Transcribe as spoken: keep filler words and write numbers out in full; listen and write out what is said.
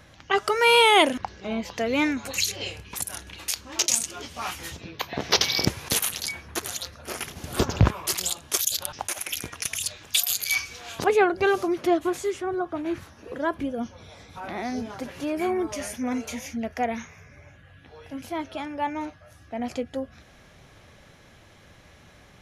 ¡A comer! Está bien. Oye, ¿por qué lo comiste despacio? Yo lo comí rápido. Eh, te quedan muchas manchas en la cara. Entonces, ¿quién ganó? Ganaste tú.